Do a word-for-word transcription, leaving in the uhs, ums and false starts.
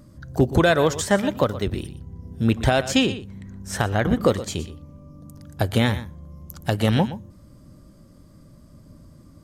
कुकुड़ा roast सारे करदेवी। मिठा अच्छी सालाड भी करछि। आज्ञा आज्ञा मो